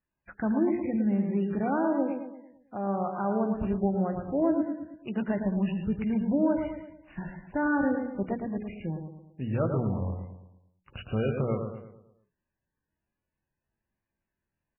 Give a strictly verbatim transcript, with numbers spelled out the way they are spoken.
легкомысленное, заигралось, а он по-любому Альфонс, и какая-то может быть любовь со старой, вот это вот все. Я думаю, что это